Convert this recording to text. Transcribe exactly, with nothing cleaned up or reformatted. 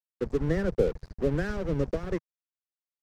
It didn't manifest. Well, now when the body